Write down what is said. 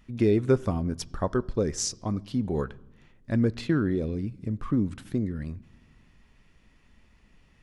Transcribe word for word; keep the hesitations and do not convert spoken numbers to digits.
He gave the thumb its proper place on the keyboard and materially improved fingering.